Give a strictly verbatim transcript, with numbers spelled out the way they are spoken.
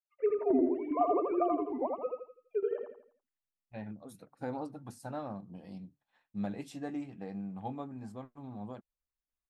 فاهم قصدك فاهم قصدك بس انا يعني ما لقيتش ده ليه، لان هما بالنسبه لهم الموضوع